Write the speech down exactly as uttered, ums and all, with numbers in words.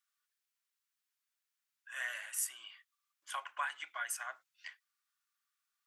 É, sim. Só por parte de pai, sabe?